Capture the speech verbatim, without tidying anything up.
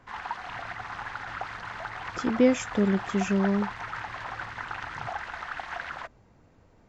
тебе что ли тяжело